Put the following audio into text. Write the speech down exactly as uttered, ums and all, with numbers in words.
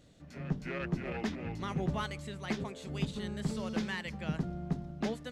My robotics is like punctuation, it's automatic. Uh, most of